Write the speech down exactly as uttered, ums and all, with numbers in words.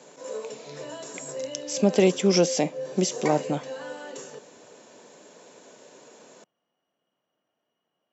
смотреть ужасы бесплатно